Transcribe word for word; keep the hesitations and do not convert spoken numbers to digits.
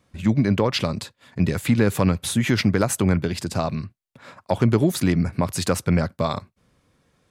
Jugend in Deutschland, in der viele von psychischen Belastungen berichtet haben. Auch im Berufsleben macht sich das bemerkbar.